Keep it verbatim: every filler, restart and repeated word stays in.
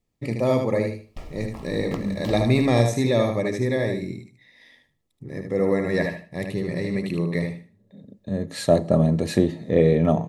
que estaba por ahí. Este, las mismas sílabas pareciera y... eh, pero bueno, ya, aquí, ahí me equivoqué. Exactamente, sí. Eh, no,